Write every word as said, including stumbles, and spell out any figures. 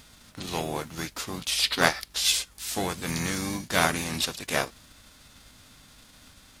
Lord recruits Drax for the new Guardians of the Galaxy.